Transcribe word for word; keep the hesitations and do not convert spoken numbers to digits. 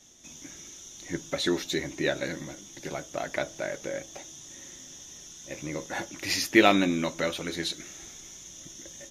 hyppäsi just siihen tielle, ja piti laittaa kättä eteen. Että, että niin kuin, siis tilannenopeus oli siis